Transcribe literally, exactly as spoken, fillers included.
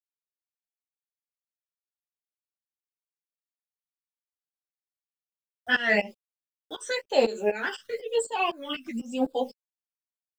É, com certeza. Eu acho que devia ser alguma que dizia um pouco.